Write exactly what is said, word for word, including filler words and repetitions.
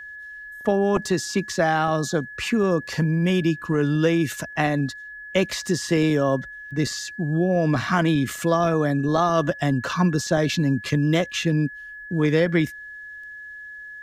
four to six hours of pure comedic relief and ecstasy of this warm honey flow and love and conversation and connection with everything.